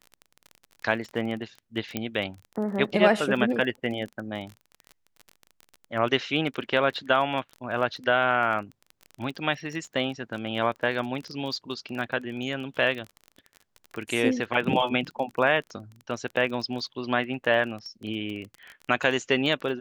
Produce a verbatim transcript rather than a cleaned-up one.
Calistenia def- define bem. Uhum, Eu eu queria acho fazer mais que calistenia também. Ela define porque ela te dá uma, ela te dá muito mais resistência também. Ela pega muitos músculos que na academia não pega, porque sim. você faz um movimento completo, então você pega uns músculos mais internos. E na calistenia, por exemplo,